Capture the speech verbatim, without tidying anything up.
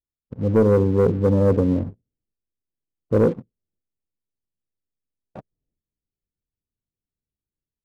مضرة للبني آدم يعني.